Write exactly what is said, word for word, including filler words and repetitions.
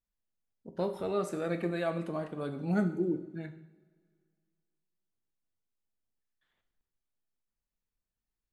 طب خلاص، يبقى انا كده ايه عملت معاك الواجب. المهم قول إيه؟